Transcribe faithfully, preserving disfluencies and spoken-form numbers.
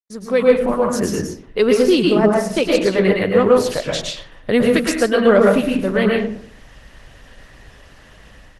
of great performances. It was he who had the stakes driven in and ropes stretched, and who fixed the number of feet in the ring.